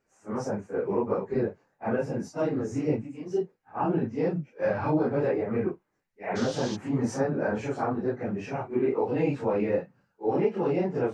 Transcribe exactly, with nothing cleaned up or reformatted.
مثلا في اوروبا او كده، يعني مثلا ستايل مزيكا جديد ينزل عمرو دياب هو بدا يعمله. يعني مثلا في مثال انا شفت عمرو دياب كان بيشرح بيقول ايه اغنيه وياه، اغنيه وياه انت لو